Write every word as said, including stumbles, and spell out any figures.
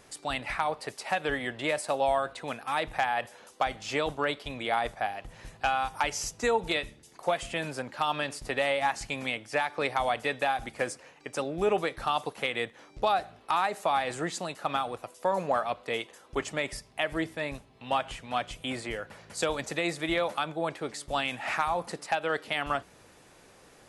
Explained how to tether your D S L R to an iPad by jailbreaking the iPad. Uh, I still get questions and comments today asking me exactly how I did that because it's a little bit complicated, but iFi has recently come out with a firmware update which makes everything much, much easier. So in today's video, I'm going to explain how to tether a camera